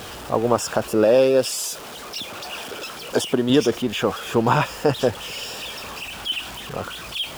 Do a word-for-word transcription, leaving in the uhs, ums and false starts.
algumas catileias. Espremido aqui, deixa eu filmar.